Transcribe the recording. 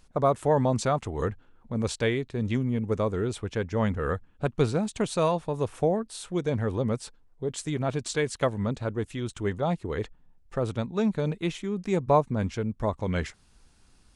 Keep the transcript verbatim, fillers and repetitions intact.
About four months afterward, when the state, in union with others which had joined her, had possessed herself of the forts within her limits, which the United States government had refused to evacuate, President Lincoln issued the above-mentioned proclamation.